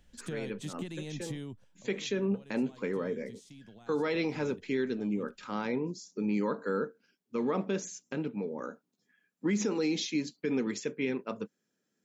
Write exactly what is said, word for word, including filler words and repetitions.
creative just getting into fiction and playwriting. Her writing has appeared in the New York Times, the New Yorker, The Rumpus, and more. Recently, she's been the recipient of the